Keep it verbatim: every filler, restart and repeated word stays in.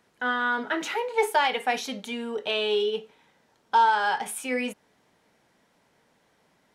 Um, I'm trying to decide if I should do a, uh, a series